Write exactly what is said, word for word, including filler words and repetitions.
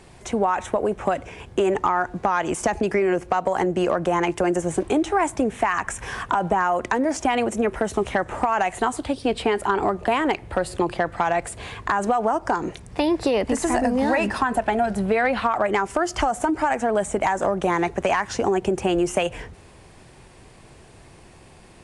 to watch what we put in our bodies. Stephanie Greenwood with Bubble and Be Organic joins us with some interesting facts about understanding what's in your personal care products and also taking a chance on organic personal care products as well. Welcome. Thank you. Thanks this is a great on. concept. I know it's very hot right now. First, tell us, some products are listed as organic, but they actually only contain, you say,